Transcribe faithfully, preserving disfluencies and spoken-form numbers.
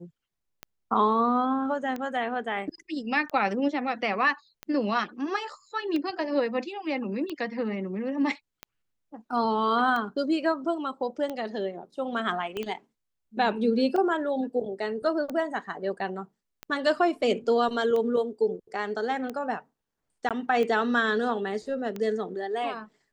อ๋อเข้าใจเข้าใจเข้าใจผู้หญิงมากกว่าหรือผู้ชายมากกว่าแต่ว่าหนูอ่ะไม่ค่อยมีเพื่อนกระเทยเพราะที่โรงเรียนหนูไม่มีกระเทยหนูไม่รู้ทำไมอ๋อคือพี่ก็เพิ่งมาคบเพื่อนกระเทยแบบช่วงมหาลัยนี่แหละอืแบบอยู่ดีก็มมารวมกลุ่มกันก็คือเพื่อนสาขาเดียวกันเนาะมันก็ค่อยเฟดตัวมารวมรวมกลุ่มกันตอนแรกมันก็แบบจำไปจำมานึกออกไหมช่วงแบบเดือนสองเดือนแรกค่ะ